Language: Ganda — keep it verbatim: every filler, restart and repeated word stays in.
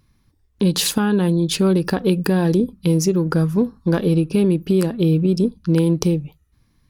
Ekifaananyi kyoleka eggaali enzirugavu nga eriko emipiira ebiri n'entebe.